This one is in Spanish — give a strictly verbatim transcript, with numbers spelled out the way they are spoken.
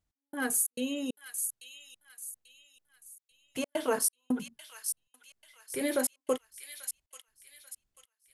Ah, sí, tienes razón, tienes razón, porque